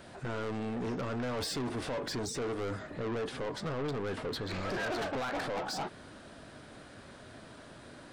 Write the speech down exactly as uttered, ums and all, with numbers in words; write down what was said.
Um, I'm now a silver fox instead of a, a red fox. No, I wasn't a red fox, was I? I was a black fox.